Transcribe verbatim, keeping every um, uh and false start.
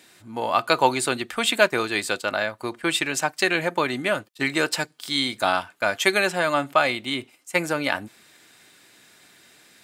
뭐 아까 거기서 이제 표시가 되어져 있었잖아요. 그 표시를 삭제를 해버리면 즐겨찾기가, 그러니까 최근에 사용한 파일이 생성이 안